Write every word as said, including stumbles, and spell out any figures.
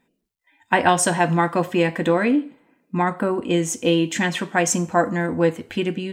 I also have Marco Fiaccadori. Marco is a transfer pricing partner with P W